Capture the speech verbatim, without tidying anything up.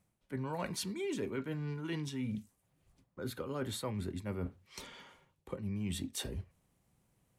been writing some music. We've been, Lindsay has got a load of songs that he's never put any music to.